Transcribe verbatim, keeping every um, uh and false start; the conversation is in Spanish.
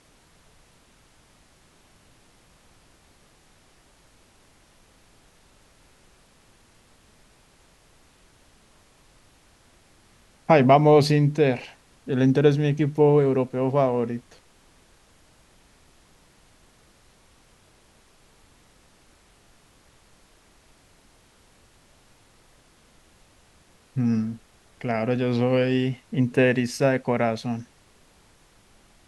Ay, vamos Inter. El Inter es mi equipo europeo favorito. Mm, claro, yo soy interista de corazón.